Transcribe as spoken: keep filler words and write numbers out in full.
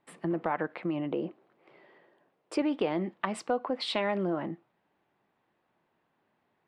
and the broader community. To begin, I spoke with Sharon Lewin.